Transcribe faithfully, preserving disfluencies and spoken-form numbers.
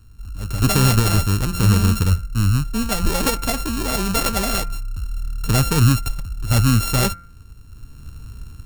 Okay. I'm saying that this week. I'm saying that today. Mm-hmm. He's gonna do a whole custody. You know, you better relax. But I said he's, have he shot